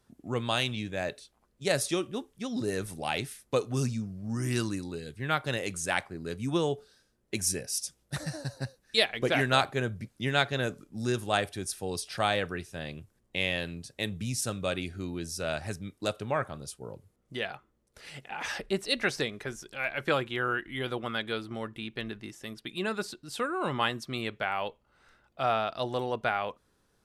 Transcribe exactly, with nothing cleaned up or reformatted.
remind you that, yes, you'll you'll you'll live life, but will you really live? You're not going to exactly live. You will exist. Yeah, exactly. But you're not going to be, you're not going to live life to its fullest, try everything, and and be somebody who is uh, has left a mark on this world. Yeah. It's interesting because I feel like you're you're the one that goes more deep into these things. But, you know, this sort of reminds me about uh, a little about